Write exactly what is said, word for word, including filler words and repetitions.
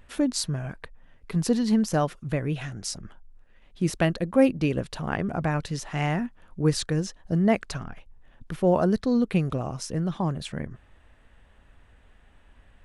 Fritz Smirk considered himself very handsome. He spent a great deal of time about his hair, whiskers, and necktie before a little looking-glass in the harness room.